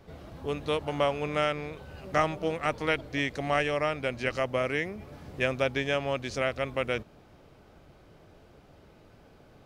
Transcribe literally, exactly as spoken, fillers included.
untuk pembangunan kampung atlet di Kemayoran dan Jakabaring yang tadinya mau diserahkan pada